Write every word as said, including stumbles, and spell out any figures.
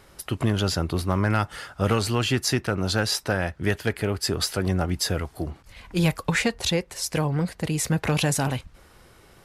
stupným řezem. To znamená rozložit si ten řez té větve, kterou chci odstranit na více roků. Jak ošetřit strom, který jsme prořezali?